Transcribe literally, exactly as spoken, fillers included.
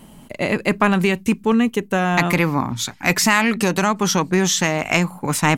ε, επαναδιατύπωνε και τα... Ακριβώς. Εξάλλου και ο τρόπος ο οποίος ε, έχω, θα